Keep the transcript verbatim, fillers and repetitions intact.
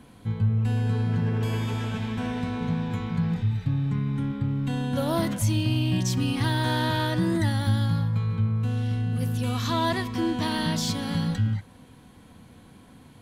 Lord, teach me how to love with your heart of compassion.